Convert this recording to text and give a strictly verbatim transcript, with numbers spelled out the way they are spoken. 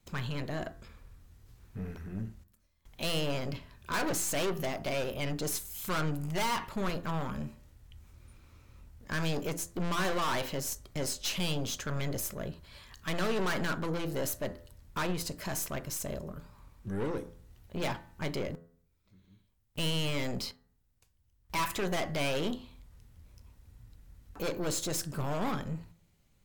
my hand up. Mm-hmm. And I was saved that day, and just from that point on, I mean, it's my life has, has changed tremendously. I know you might not believe this, but I used to cuss like a sailor. Really? Yeah, I did. Mm-hmm. And after that day, it was just gone.